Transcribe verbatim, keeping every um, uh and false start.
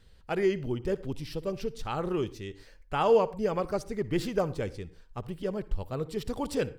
আরে এই বইটায় পঁচিশ শতাংশ ছাড় রয়েছে, তাও আপনি আমার কাছ থেকে বেশি দাম চাইছেন। আপনি কি আমায় ঠকানোর চেষ্টা করছেন?